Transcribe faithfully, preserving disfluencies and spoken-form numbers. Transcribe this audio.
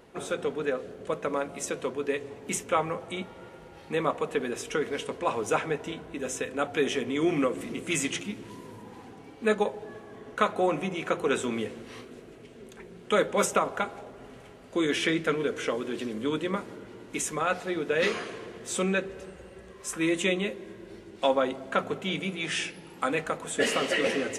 Sve to bude potaman i sve to bude ispravno i nema potrebe da se čovjek nešto plaho zahmeti i da se napreže ni umno, ni fizički, nego kako on vidi i kako razumije. To je postavka koju je šeitan ulepšao određenim ljudima i smatraju da je sunnet slijeđenje ovaj, kako ti vidiš, a ne kako su islamski učenjaci